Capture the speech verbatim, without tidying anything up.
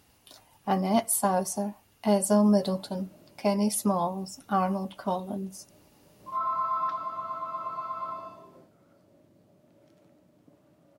Annette Sauser, Ezell Middleton, Kenny Smalls, Arnold Collins.